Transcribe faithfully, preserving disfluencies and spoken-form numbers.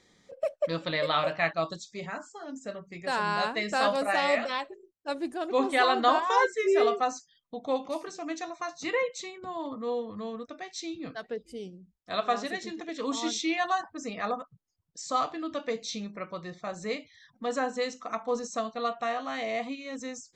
Eu falei, Laura, a Cacau tá te pirraçando, você não fica, você não dá Tá, tá atenção com pra ela. saudade. Tá ficando com Porque ela não faz isso, ela saudade. faz o cocô, principalmente, ela faz direitinho no, no, no, no tapetinho. Tapetinho. Ela faz Nossa, que direitinho no tapetinho. O vergonha. xixi, ela, tipo assim, ela sobe no tapetinho pra poder fazer, mas às vezes a posição que ela tá, ela erra e às vezes